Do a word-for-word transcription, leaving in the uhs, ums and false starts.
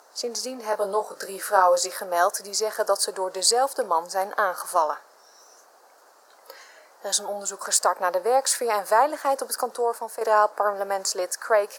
Sindsdien hebben nog drie vrouwen zich gemeld die zeggen dat ze door dezelfde man zijn aangevallen. Er is een onderzoek gestart naar de werksfeer en veiligheid op het kantoor van federaal parlementslid Craig